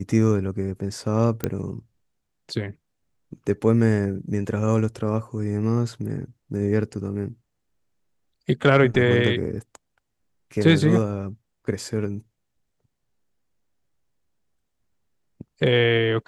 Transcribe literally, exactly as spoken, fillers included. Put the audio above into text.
positivo de lo que pensaba, pero Sí. después me, mientras hago los trabajos y demás, me, me divierto también. Y claro, y Me doy cuenta te... que, que me Sí, sí. ayuda a crecer. Eh, ok,